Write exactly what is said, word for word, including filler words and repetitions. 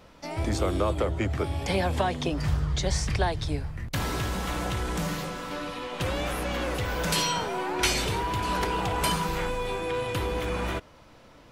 These are not our people. They are Viking, just like you.